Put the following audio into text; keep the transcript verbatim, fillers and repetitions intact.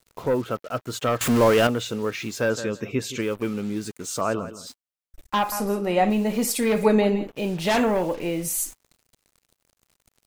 quote at, at the start from Laurie Anderson where she says, you know, the history of women in music is silence. Absolutely. I mean, the history of women in general is